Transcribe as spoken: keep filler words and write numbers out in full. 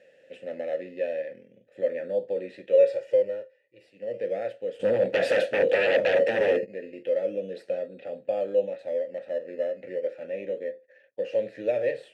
es una maravilla, en Florianópolis y toda esa zona. Y si no te vas, pues bueno, empieza a explotar la parte de, del litoral donde está São Paulo, más, ahora, más arriba Río de Janeiro, que pues son ciudades